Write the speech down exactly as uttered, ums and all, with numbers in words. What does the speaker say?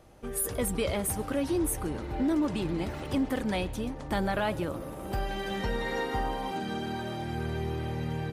З ес бі ес українською на мобільних, в інтернеті та на радіо.